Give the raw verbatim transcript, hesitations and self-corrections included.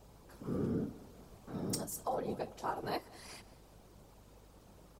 z oliwek czarnych.